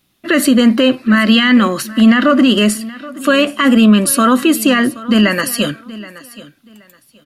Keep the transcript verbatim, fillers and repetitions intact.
El presidente Mariano Ospina Rodríguez fue agrimensor oficial de la nación.